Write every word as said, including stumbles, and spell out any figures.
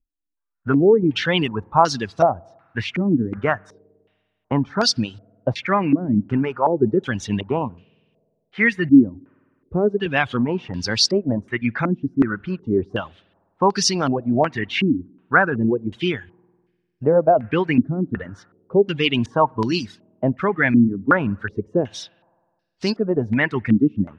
The more you train it with positive thoughts, the stronger it gets. And trust me, a strong mind can make all the difference in the game. Here's the deal. Positive affirmations are statements that you consciously repeat to yourself, focusing on what you want to achieve rather than what you fear. They're about building confidence, cultivating self-belief, and programming your brain for success. Think of it as mental conditioning,